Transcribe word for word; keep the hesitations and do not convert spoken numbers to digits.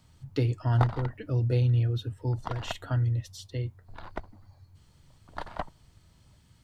They onward Albania was a full-fledged communist state.